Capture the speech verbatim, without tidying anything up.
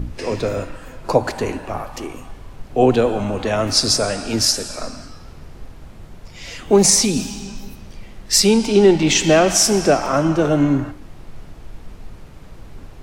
Oder Cocktailparty. Oder, um modern zu sein, Instagram. Und Sie, sind Ihnen die Schmerzen der anderen